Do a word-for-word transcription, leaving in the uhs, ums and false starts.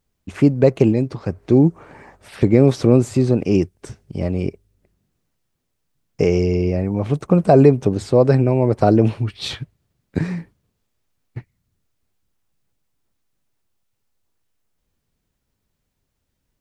الفيدباك اللي انتوا خدتوه في جيم اوف ثرونز سيزون تمانية يعني. إيه يعني المفروض تكونوا اتعلمتوا، بس واضح ان هم ما اتعلموش.